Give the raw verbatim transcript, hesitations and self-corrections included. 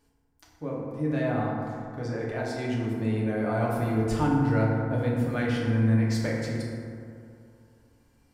Well, here they are, because as usual with me, you know, I offer you a tundra of information and then expect you to